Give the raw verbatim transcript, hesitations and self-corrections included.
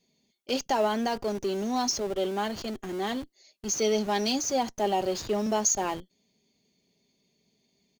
Esta banda continúa sobre el margen anal y se desvanece hasta la región basal.